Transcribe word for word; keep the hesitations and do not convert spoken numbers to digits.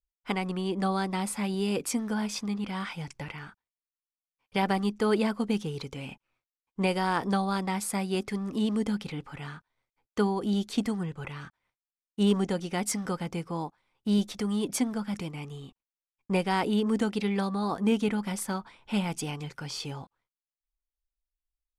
하나님이 너와 나 사이에 증거하시느니라 하였더라. 라반이 또 야곱에게 이르되 내가 너와 나 사이에 둔 이 무더기를 보라. 또 이 기둥을 보라. 이 무더기가 증거가 되고 이 기둥이 증거가 되나니 내가 이 무더기를 넘어 내게로 가서 해하지 않을 것이요